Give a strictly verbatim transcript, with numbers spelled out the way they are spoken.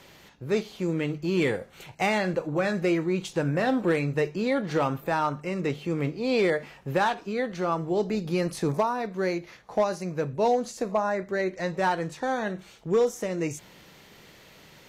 the human ear. And when they reach the membrane, the eardrum found in the human ear, that eardrum will begin to vibrate, causing the bones to vibrate, and that in turn will send a